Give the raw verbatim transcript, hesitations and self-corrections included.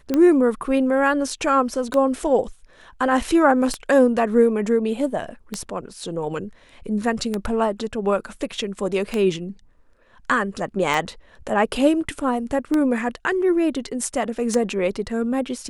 The rumour of Queen Miranda's charms has gone forth, and I fear I must own that rumour drew me hither," responded Sir Norman, inventing a polite little work of fiction for the occasion. "And let me add that I came to find that rumour had underrated instead of exaggerated Her Majesty's